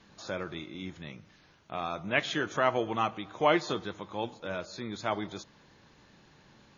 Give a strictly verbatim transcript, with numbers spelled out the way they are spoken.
Saturday evening. Uh, next year, travel will not be quite so difficult, uh, seeing as how we've just